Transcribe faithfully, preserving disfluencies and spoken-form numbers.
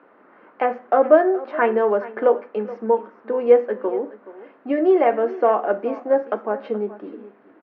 As urban China was cloaked in smoke two years ago, Unilever saw a business opportunity.